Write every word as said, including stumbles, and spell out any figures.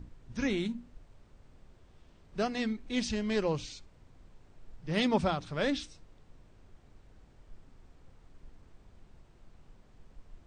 drie, dan is inmiddels de hemelvaart geweest.